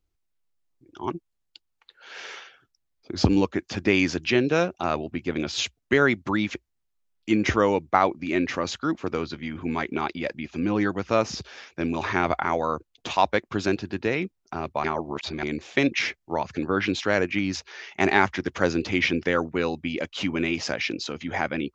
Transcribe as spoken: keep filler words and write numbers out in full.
On. So some look at today's agenda. Uh, we'll be giving a very brief intro about the Entrust Group for those of you who might not yet be familiar with us. Then we'll have our topic presented today uh, by our Rosamian Finch, Roth Conversion Strategies. And after the presentation, there will be a Q and A session. So if you have any